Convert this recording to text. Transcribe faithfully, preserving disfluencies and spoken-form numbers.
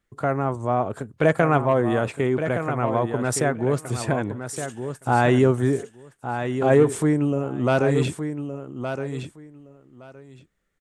O carnaval, pré-carnaval, e acho que aí o pré-carnaval começa em agosto já, né? Aí eu vi, aí eu fui em laranja, fui em laranja,